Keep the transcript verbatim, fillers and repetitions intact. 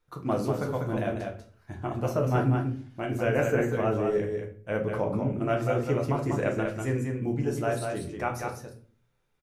guck mal, so verkauft man eine App. Ja, und das hat mein, mein, mein Interesse quasi äh, bekommen. Und dann habe ich gesagt, okay, was macht diese App? Dann habe ich gesehen, ein mobiles Livestream. Gab es